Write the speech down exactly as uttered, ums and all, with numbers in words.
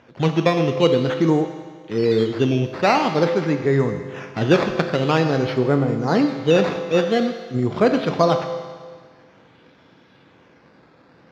כמו שדיברנו מקודם, איך כאילו זה מומצא, אבל יש לזה היגיון. אז יש את הקרניים האלה שיעורי מהעיניים, ויש אבן מיוחדת שיכולה